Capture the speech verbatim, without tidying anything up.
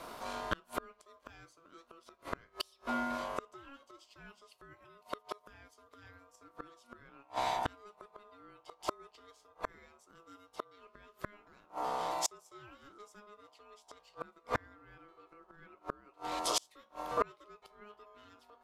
and thirty thousand acres of bricks. The daily discharges for him fifty thousand gallons of rice bran, and the manure into two adjacent pans, and then into Millbrae farming. Cecilia is in a jurisdiction of the Colorado River Board of Bread, to strip regulatory demands from